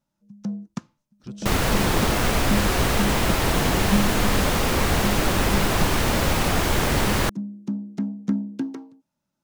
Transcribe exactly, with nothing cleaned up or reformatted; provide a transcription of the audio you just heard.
그렇죠.